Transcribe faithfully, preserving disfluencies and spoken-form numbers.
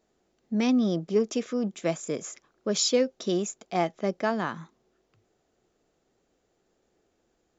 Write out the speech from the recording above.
Many beautiful dresses were showcased at the gala.